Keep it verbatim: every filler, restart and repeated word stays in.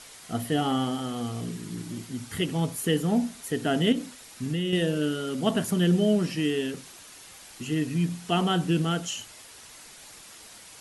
a fait un- une très grande saison cette année. Mais euh, moi, personnellement, j'ai, j'ai vu pas mal de matchs